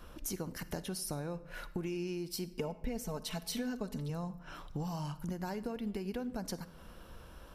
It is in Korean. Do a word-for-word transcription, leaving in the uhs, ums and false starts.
지금 갖다 줬어요. 우리 집 옆에서 자취를 하거든요. 와, 근데 나이도 어린데 이런 반찬